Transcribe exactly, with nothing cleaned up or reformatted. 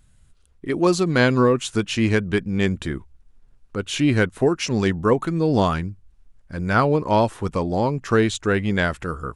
It was a manroach that she had bitten into, but she had fortunately broken the line and now went off with a long trace dragging after her.